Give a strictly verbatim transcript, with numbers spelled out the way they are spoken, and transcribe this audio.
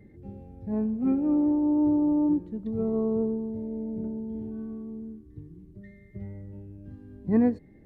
and room to grow in his